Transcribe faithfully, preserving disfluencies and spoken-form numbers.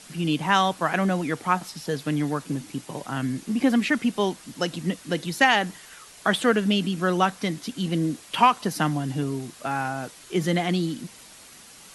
if you need help, or I don't know what your process is when you're working with people. Um, because I'm sure people, like you, like you said, are sort of maybe reluctant to even talk to someone who uh, is in any